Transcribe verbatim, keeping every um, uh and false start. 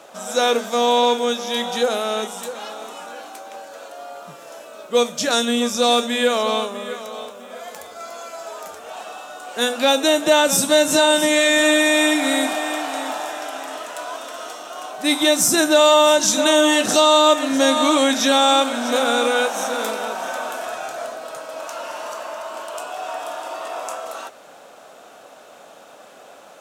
ظرفامو شکست گفت کنیزا بیا انقدر دست بزنید دیگه صداش نمیخوام به گوشم برسه.